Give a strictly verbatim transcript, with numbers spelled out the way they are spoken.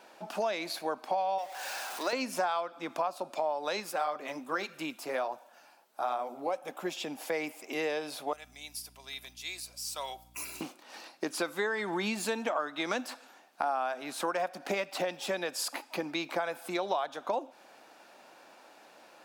place where Paul lays out, the Apostle Paul lays out in great detail uh, what the Christian faith is, what it means to believe in Jesus. So it's a very reasoned argument. Uh, you sort of have to pay attention. It can be kind of theological.